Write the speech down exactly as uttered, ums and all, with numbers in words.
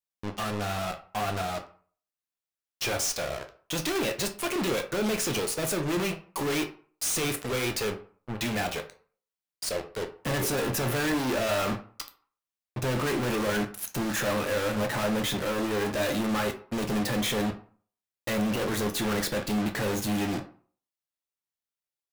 on uh, on uh, just uh, just doing it. Just fucking do it. Go make sigils. That's a really great, safe way to do magic. So go. And it's a it's a very um, a great way to learn through trial and error. Like how I mentioned earlier, that you might make an intention and get results you weren't expecting because you didn't